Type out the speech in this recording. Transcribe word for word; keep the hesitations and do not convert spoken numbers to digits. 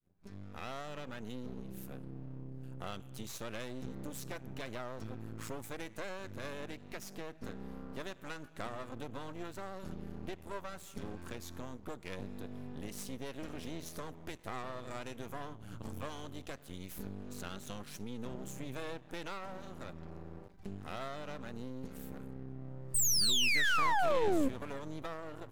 À la manif, un petit soleil, tous quatre gaillards chauffaient les têtes et les casquettes. Il y avait plein de cars de banlieusards, des provinciaux presque en goguette. Les sidérurgistes en pétard allaient devant, revendicatifs. cinq cents cheminots suivaient peinard. À la manif, blouses chantaient sur leur nibar,